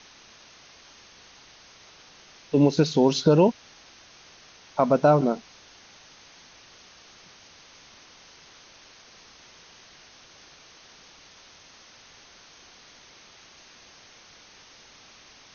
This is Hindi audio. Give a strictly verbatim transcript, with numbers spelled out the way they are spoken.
तुम उसे सोर्स करो। हाँ बताओ ना।